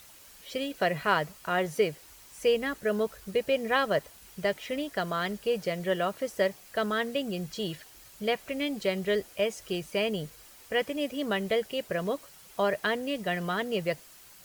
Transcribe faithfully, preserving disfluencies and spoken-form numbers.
Shri Farhad Arziev, सेना प्रमुख बिपिन रावत, दक्षिणी कमान के general officer commanding in chief, lieutenant general S के सैनी, प्रतिनिधि मंडल के प्रमुख और अन्य गणमान्य व्यक्ति